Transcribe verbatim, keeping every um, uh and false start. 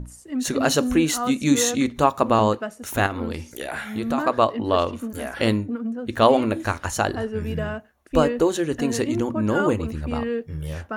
So as a priest, you you, you talk about family. Yeah. You talk about love. Yeah. And ikaw ang nagkakasal. But those are the things that you don't know anything about. Yeah.